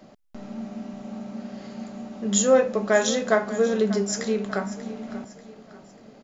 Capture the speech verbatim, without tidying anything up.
джой покажи как выглядит скрипка